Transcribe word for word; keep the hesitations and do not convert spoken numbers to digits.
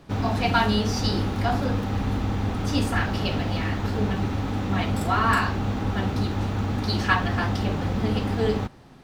โอเคตอนนี้ฉีดก็คือฉีดสามเข็มอันเนี้ยคือมันหมายถึงว่ามันกี่กี่ครั้งนะคะเข็มนึงคือเห็นคือ